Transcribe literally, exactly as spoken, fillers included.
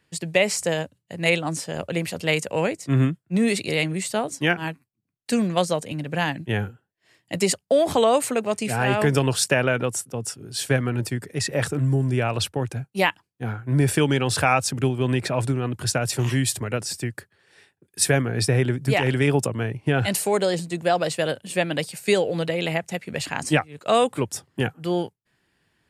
Dus de beste Nederlandse Olympische atleet ooit. Mm-hmm. Nu is Irene Wüst. Ja. Maar toen was dat Inge de Bruin. Ja. Het is ongelooflijk wat die ja, vrouw... Ja, je kunt dan nog stellen dat, dat zwemmen natuurlijk is echt een mondiale sport. Hè? Ja. Ja, veel meer dan schaatsen. Ik bedoel, ik wil niks afdoen aan de prestatie van Wüst. Maar dat is natuurlijk... Zwemmen is de hele, doet ja. de hele wereld aan mee. Ja. En het voordeel is natuurlijk wel bij zwemmen dat je veel onderdelen hebt. Heb je bij schaatsen ja. natuurlijk ook. Klopt. Ja. Ik bedoel,